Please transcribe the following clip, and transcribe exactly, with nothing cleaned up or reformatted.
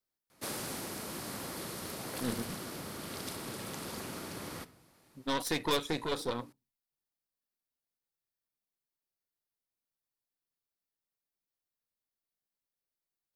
Mhm. Non, c'est quoi, c'est quoi ça?